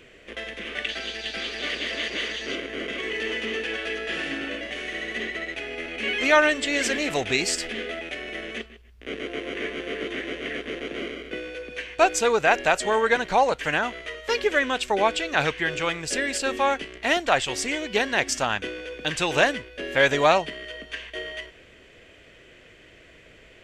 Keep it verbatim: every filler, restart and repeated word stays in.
The R N G is an evil beast. But so with that, that's where we're going to call it for now. Thank you very much for watching, I hope you're enjoying the series so far, and I shall see you again next time. Until then, fare thee well.